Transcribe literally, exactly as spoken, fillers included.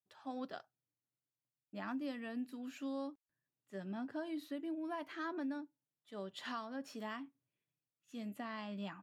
偷的。两点人族说，怎么可以随便诬赖他们呢？就吵了起来。现在两